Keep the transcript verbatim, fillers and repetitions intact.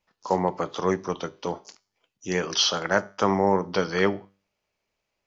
com a patró i protector, i el sagrat temor de Déu.